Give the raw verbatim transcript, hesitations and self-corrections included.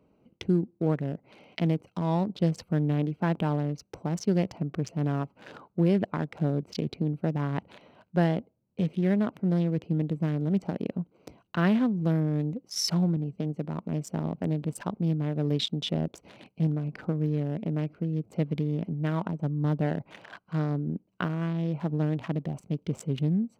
to order, and it's all just for ninety-five dollars, plus you'll get ten percent off with our code. Stay tuned for that. But if you're not familiar with human design, let me tell you, I have learned so many things about myself, and it has helped me in my relationships, in my career, in my creativity, and now as a mother. Um, I have learned how to best make decisions